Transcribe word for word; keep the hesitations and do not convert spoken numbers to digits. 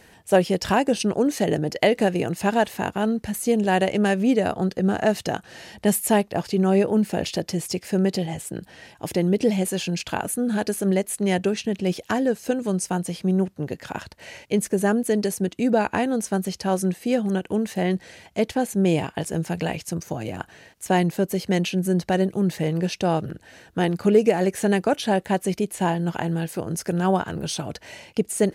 Solche tragischen Unfälle mit L K W und Fahrradfahrern passieren leider immer wieder und immer öfter. Das zeigt auch die neue Unfallstatistik für Mittelhessen. Auf den mittelhessischen Straßen hat es im letzten Jahr durchschnittlich alle fünfundzwanzig Minuten gekracht. Insgesamt sind es mit über einundzwanzigtausendvierhundert Unfällen etwas mehr als im Vergleich zum Vorjahr. zweiundvierzig Menschen sind bei den Unfällen gestorben. Mein Kollege Alexander Gottschalk hat sich die Zahlen noch einmal für uns genauer angeschaut. Gibt es denn